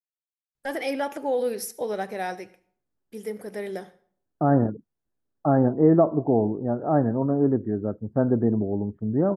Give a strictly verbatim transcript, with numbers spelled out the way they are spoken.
Zaten evlatlık oğluyuz olarak herhalde bildiğim kadarıyla. Aynen. Aynen evlatlık oğlu. Yani aynen ona öyle diyor zaten. Sen de benim oğlumsun diyor